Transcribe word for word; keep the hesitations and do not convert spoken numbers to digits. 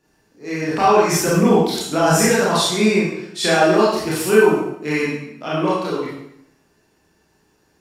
פאוול הזדמנות להזהיר את המשקיעים שהעליות יפריעו, עלולות